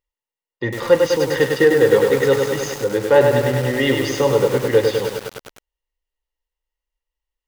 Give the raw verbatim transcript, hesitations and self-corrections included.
Les traditions chrétiennes et leur exercice n'avaient pas diminué au sein de la population.